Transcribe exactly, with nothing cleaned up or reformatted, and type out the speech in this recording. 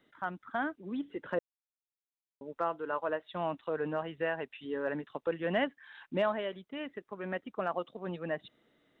tram-train, oui, c'est très... On vous parle de la relation entre le Nord-Isère et puis euh, la métropole lyonnaise, mais en réalité, cette problématique, on la retrouve au niveau national.